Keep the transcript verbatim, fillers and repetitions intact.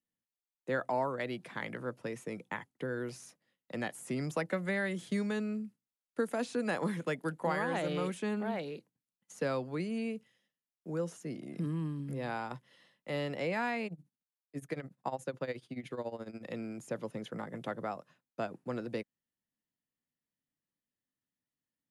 they're already kind of replacing actors, and that seems like a very human profession that like requires right, emotion. Right. So we will see. Mm. Yeah. And A I is going to also play a huge role in, in several things we're not going to talk about. But one of the big